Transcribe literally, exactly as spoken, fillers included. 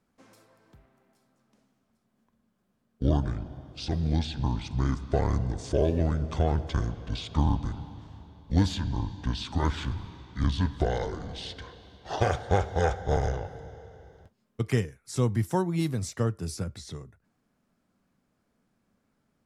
Warning, some listeners may find the following content disturbing. Listener discretion is advised. Ha ha ha ha. Okay, so before we even start this episode,